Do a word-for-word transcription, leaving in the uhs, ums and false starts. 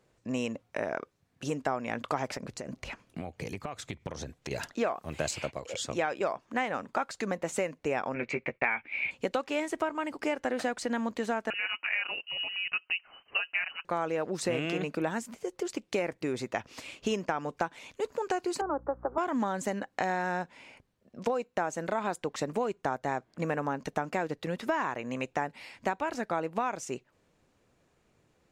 niin äh, hinta on jäänyt kahdeksankymmentä senttiä. Okei, eli kaksikymmentä prosenttia joo. on tässä tapauksessa. Ja joo, näin on. kaksikymmentä senttiä on nyt sitten tämä. Ja toki eihän se varmaan niin kuin kertarysäyksenä, mutta jos ajatellaan kaalia useinkin, mm. niin kyllähän se tietysti kertyy sitä hintaa. Mutta nyt mun täytyy sanoa, että tässä varmaan sen ää, voittaa sen rahastuksen, voittaa tämä nimenomaan, että tätä on käytetty nyt väärin. Nimittäin tämä parsakaalin varsi